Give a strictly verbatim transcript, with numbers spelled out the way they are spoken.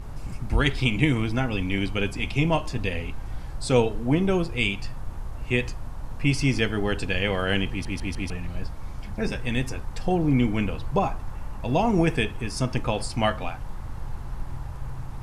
breaking news, not really news, but it's, it came out today. So Windows eight hit P Cs everywhere today, or any P C, P C, anyways. A, and it's a totally new Windows. But along with it is something called SmartGlass.